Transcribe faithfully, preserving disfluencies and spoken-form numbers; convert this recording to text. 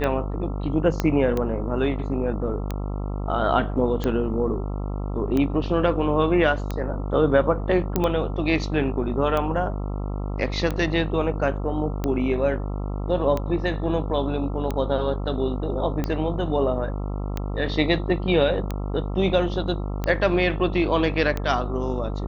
আমার থেকে কিছুটা সিনিয়র, মানে ভালোই সিনিয়র, ধর আট ন বছরের বড়, তো এই প্রশ্নটা কোনোভাবেই আসছে না। তবে ব্যাপারটা একটু মানে তোকে এক্সপ্লেন করি। ধর আমরা একসাথে যেহেতু অনেক কাজকর্ম করি, এবার ধর অফিসের কোনো প্রবলেম, কোনো কথাবার্তা বলতে হলে অফিসের মধ্যে বলা হয়। সেক্ষেত্রে কি হয়, তুই কারোর সাথে, একটা মেয়ের প্রতি অনেকের একটা আগ্রহ আছে,